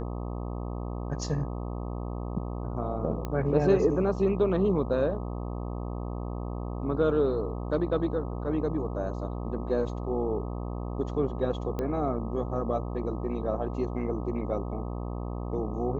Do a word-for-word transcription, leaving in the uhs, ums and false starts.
अच्छा। हाँ, बढ़िया वैसे वैसे। इतना सीन तो नहीं होता है, मगर कभी कभी कभी कभी होता है ऐसा, जब गेस्ट को, कुछ कुछ गेस्ट होते हैं ना जो हर बात पे गलती निकाल हर चीज में गलती निकालते हैं, तो वो